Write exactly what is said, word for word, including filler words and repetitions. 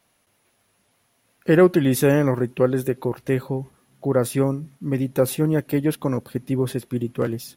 Era utilizada en los rituales de cortejo, curación, meditación y aquellos con objetivos espirituales.